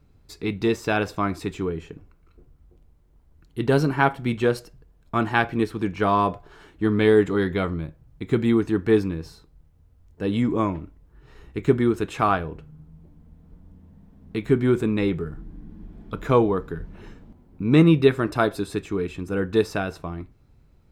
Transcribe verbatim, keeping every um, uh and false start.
a dissatisfying situation. It doesn't have to be just unhappiness with your job, your marriage, or your government. It could be with your business that you own. It could be with a child. It could be with a neighbor, a coworker. Many different types of situations that are dissatisfying.